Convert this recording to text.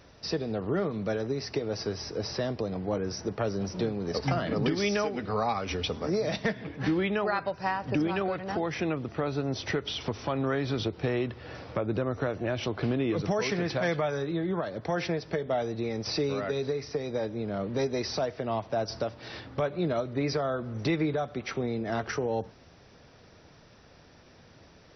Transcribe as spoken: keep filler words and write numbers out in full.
sit in the room, but at least give us a, a sampling of what is the president's doing with his time. At do we know sit in the garage or something? Yeah. Do we know? What, path do we know what enough? portion of the president's trips for fundraisers are paid by the Democratic National Committee? As a portion is paid by the. You're, you're right. A portion is paid by the D N C. They they say that you know they they siphon off that stuff, but you know these are divvied up between actual